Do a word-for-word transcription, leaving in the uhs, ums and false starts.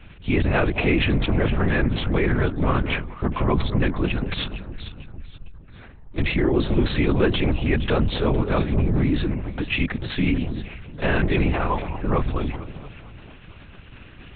He has had occasion to reprimand this waiter at lunch for gross negligence. And here was Lucy alleging he had done so without any reason that she could see, and anyhow, roughly.